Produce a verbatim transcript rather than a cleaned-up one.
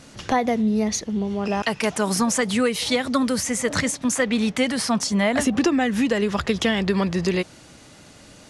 pas d'amis à ce moment-là. À quatorze ans, Sadio est fier d'endosser cette responsabilité de sentinelle. C'est plutôt mal vu d'aller voir quelqu'un et demander de l'aide.